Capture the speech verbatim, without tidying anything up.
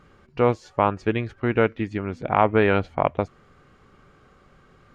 Das waren Zwillingsbrüder, die sich um das Erbe ihres Vaters